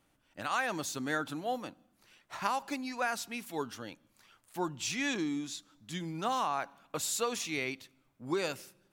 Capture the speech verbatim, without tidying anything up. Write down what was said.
and I am a Samaritan woman. How can you ask me for a drink? For Jews do not associate with